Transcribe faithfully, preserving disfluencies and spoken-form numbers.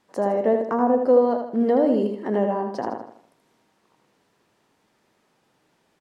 Roedd arogl nwy yn yr ardal.